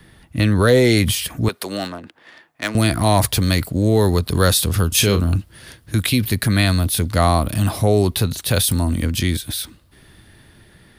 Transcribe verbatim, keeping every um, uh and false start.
enraged with the woman, and went off to make war with the rest of her children, who keep the commandments of God and hold to the testimony of Jesus.